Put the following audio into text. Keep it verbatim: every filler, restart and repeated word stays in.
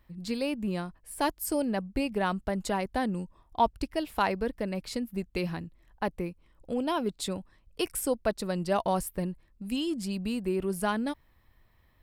ਜ਼ਿਲ੍ਹੇ ਦੀਆਂ ਸੱਤ ਸੌ ਨੱਬੇ ਗ੍ਰਾਮ ਪੰਚਾਇਤਾਂ ਨੂੰ ਆਪਟੀਕਲ ਫਾਈਬਰ ਕਨੈਕਸ਼ਨਸ ਦਿੱਤੇ ਹਨ ਅਤੇ ਉਨ੍ਹਾਂ ਵਿੱਚੋਂ ਇੱਕ ਸੌ ਪਚਵੰਜਾ ਔਸਤਨ ਵੀਹ ਜੀਬੀ ਦੇ ਰੋਜ਼ਾਨਾ